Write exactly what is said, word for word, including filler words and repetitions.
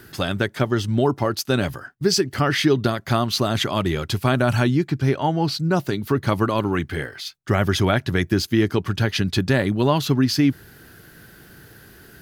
Plan that covers more parts than ever. Visit carshield.com slash audio to find out how you could pay almost nothing for covered auto repairs. Drivers who activate this vehicle protection today will also receive